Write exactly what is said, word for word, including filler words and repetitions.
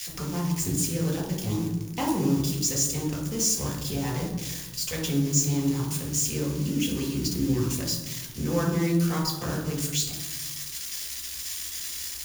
Go back and seal it up again. Everyone keeps a stamp of this sort, he added, stretching his hand out for the seal usually used in the office, an ordinary crossbar laid for stamp.